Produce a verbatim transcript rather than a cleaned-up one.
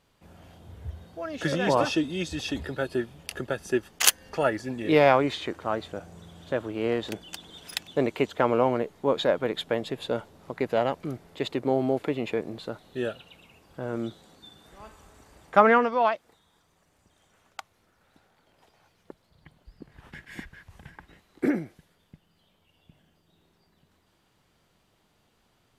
Because you used to shoot, you used to shoot competitive, competitive clays, didn't you? Yeah, I used to shoot clays for several years, and then the kids come along and it works out a bit expensive, so I give that up and just did more and more pigeon shooting. So yeah. Um, coming on the right.